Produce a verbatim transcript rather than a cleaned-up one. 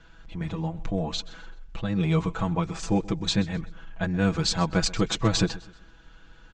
He made a long pause, plainly overcome by the thought that was in him, and nervous how best to express it.